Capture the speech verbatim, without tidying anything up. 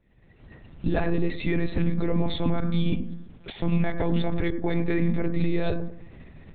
Las lesiones en el cromosoma Y son una causa frecuente de infertilidad.